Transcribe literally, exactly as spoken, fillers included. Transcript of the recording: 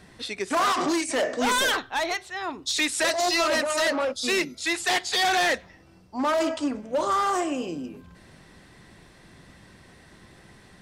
She can. Oh, please hit, please ah, hit. I hit him. She said oh shielded. God, said, she she said shielded. Mikey, why?